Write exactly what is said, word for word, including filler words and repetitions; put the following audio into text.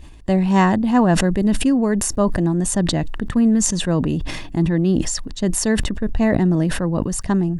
There had, however, been a few words spoken on the subject between Missus Roby and her niece, which had served to prepare Emily for what was coming.